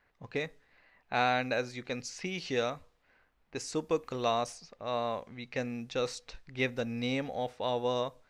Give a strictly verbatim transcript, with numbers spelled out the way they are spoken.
Okay, and as you can see here, the super class, uh, we can just give the name of our